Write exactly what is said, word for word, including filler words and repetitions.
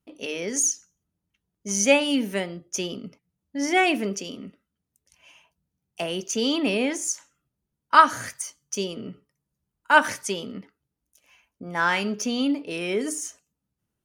is zeventien. zeventien. eighteen is achttien. achttien. nineteen is